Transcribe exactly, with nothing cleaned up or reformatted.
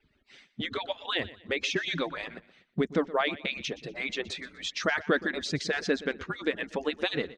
You go all in. Make sure you go in with the right agent, an agent whose track record of success has been proven and fully vetted.